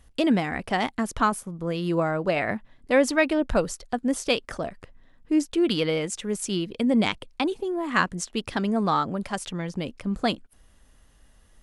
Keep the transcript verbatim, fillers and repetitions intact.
In America, as possibly you are aware, there is a regular post of mistake clerk, whose duty it is to receive in the neck anything that happens to be coming along when customers make complaints.